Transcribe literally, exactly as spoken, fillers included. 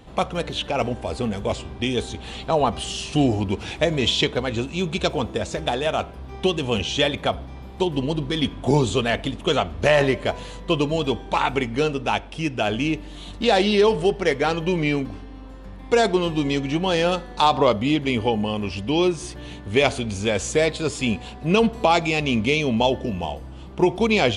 Pá, como é que esses caras vão fazer um negócio desse? É um absurdo, é mexer com a imagem de Jesus. E o que que acontece? A galera toda evangélica, todo mundo belicoso, né? Aquele coisa bélica, todo mundo pá, brigando daqui, dali. E aí eu vou pregar no domingo. Prego no domingo de manhã, abro a Bíblia em Romanos doze, verso dezessete, assim: não paguem a ninguém o mal com o mal. Procurem agir